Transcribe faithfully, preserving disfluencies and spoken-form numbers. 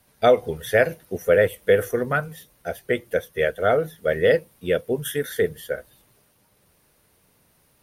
El concert ofereix performance, aspectes teatrals, ballet i apunts circenses.